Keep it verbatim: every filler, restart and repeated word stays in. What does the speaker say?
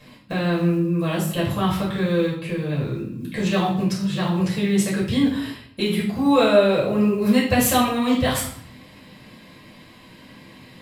Hem, voilà, c'était la première fois que que que je l'ai rencontre je l'ai rencontré lui et sa copine et du coup, heu, on on venait de passer un moment hyper